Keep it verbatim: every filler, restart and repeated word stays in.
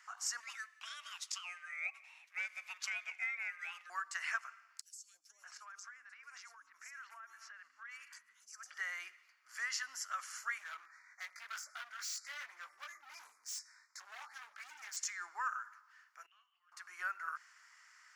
Simply rather than turn the or to heaven. And so I pray that even as you worked in Peter's life and set him free, you would today visions of freedom and give us understanding of what it means to walk in obedience to your word, but not to be under